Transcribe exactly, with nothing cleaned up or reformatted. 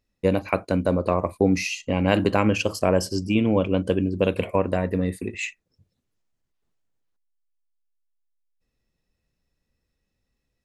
ديانات حتى انت ما تعرفهمش، يعني هل بتعامل الشخص على اساس دينه، ولا انت بالنسبة لك الحوار ده عادي ما يفرقش؟